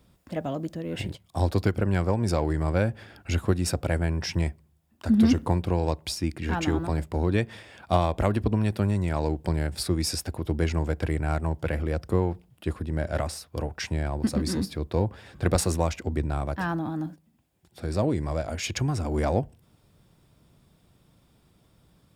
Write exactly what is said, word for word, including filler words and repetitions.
trebalo by to riešiť. Ale toto je pre mňa veľmi zaujímavé, že chodí sa prevenčne takto, mm-hmm. že kontrolovať psík, že ano, či je ano. úplne v pohode. A pravdepodobne to nie je, ale úplne v súvise s takouto bežnou veterinárnou prehliadkou, kde chodíme raz ročne alebo v závislosti mm-hmm. od toho. Treba sa zvlášť objednávať. Áno, áno. To je zaujímavé. A ešte čo ma zaujalo?